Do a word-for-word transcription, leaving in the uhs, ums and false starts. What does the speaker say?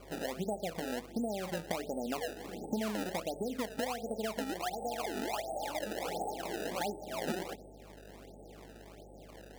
日高さんを質問をしたいと思います。質問のある方、ぜひ手を挙げてください。はい。